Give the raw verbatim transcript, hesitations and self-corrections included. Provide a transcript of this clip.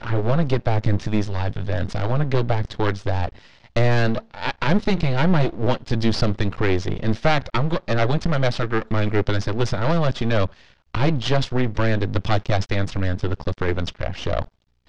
I want to get back into these live events. I want to go back towards that. And I, I'm thinking I might want to do something crazy. In fact, I'm go and I went to my mastermind group and I said, listen, I want to let you know, I just rebranded the podcast Answer Man to the Cliff Ravenscraft Show.